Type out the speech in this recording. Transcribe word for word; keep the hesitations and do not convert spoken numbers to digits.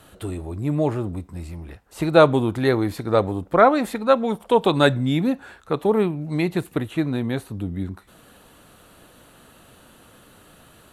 то его не может быть на земле. Всегда будут левые, всегда будут правые, всегда будет кто-то над ними, который метит в причинное место дубинкой.